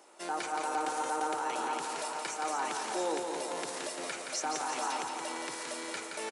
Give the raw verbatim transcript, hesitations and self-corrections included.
Вставай, вставай, пол, вставай.